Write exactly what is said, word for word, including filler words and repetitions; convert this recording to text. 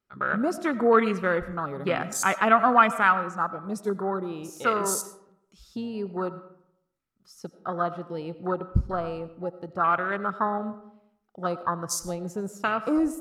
Remember? Mister Gordy is very familiar to yes. me. I, I don't know why Sally is not, but Mister Gordy so is. He would allegedly would play with the daughter in the home, like on the swings and stuff. Is